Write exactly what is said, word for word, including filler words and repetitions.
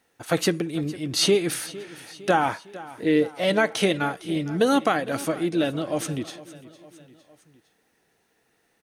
For eksempel en, en chef, der øh, anerkender en medarbejder for et eller andet offentligt.